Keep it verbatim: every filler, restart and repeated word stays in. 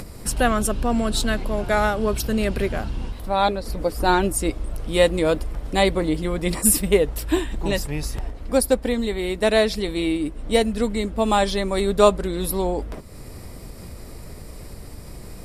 Spreman za pomoć, nekoga uopšte nije briga. Stvarno su Bosanci jedni od najboljih ljudi na svijetu. U kom smislu? Gostoprimljivi, darežljivi, jedni drugim pomažemo i u dobru i u zlu.